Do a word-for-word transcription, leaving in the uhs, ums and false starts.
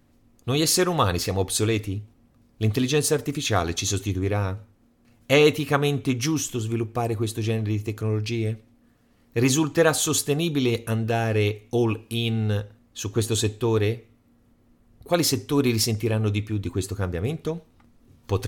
Noi esseri umani siamo obsoleti? L'intelligenza artificiale ci sostituirà? È eticamente giusto sviluppare questo genere di tecnologie? Risulterà sostenibile andare all in su questo settore? Quali settori risentiranno di più di questo cambiamento?